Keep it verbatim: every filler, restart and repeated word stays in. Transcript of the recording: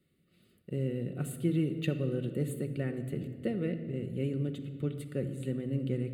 e, askeri çabaları destekler nitelikte ve e, yayılmacı bir politika izlemenin gerektiğini